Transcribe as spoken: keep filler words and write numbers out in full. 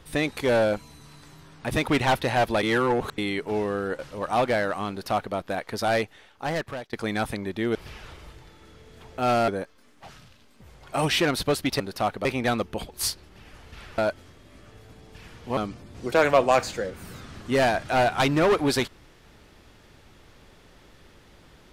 think uh, I think we'd have to have like Iroquois or or Algair on to talk about that, because I I had practically nothing to do with uh, that. Oh shit! I'm supposed to be t to talk about taking down the bolts. Uh, well, um, we're talking about Lockstrafe. Yeah, uh, I know it was a